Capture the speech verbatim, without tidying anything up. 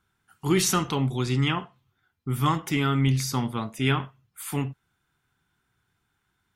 Rue Saint-Ambrosinien, vingt et un mille cent vingt et un Fontenay